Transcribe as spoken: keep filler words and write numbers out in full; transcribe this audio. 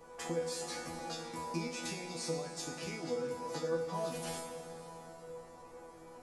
Twist. Each team selects the keyword for their opponent.